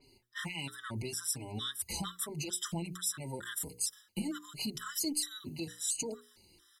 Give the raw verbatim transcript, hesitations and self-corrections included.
half our business in our life come from just twenty percent of our efforts. And he dives into the story